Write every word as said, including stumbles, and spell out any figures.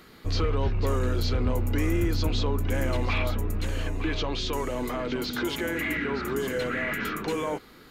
To the birds and the bees, I'm so damn hot. Bitch, I'm so damn hot. This kush gave me a red eye. Pull off